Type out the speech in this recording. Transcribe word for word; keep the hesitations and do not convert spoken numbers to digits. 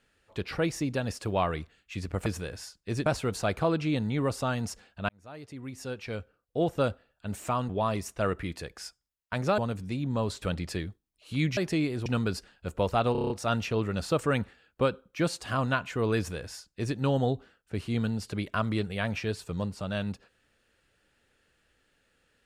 Doctor Tracy Dennis Tewari, she's a professor of this, is a professor of psychology and neuroscience, an anxiety researcher, author, and found Wise Therapeutics. Anxiety is one of the most twenty-two. Huge anxiety is numbers of both adults and children are suffering, but just how natural is this? Is it normal for humans to be ambiently anxious for months on end?